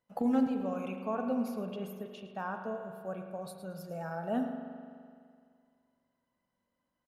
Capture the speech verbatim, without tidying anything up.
Qualcuno di voi ricorda un suo gesto eccitato o fuori posto o sleale?